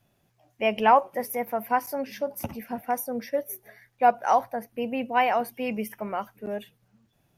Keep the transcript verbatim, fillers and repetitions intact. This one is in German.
Wer glaubt, dass der Verfassungsschutz die Verfassung schützt, glaubt auch, dass Babybrei aus Babys gemacht wird.